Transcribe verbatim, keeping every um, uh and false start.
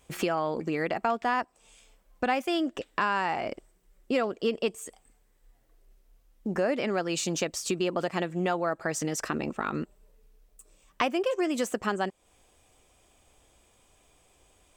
feel weird about that. But I think, uh, you know, it, it's good in relationships to be able to kind of know where a person is coming from. I think it really just depends on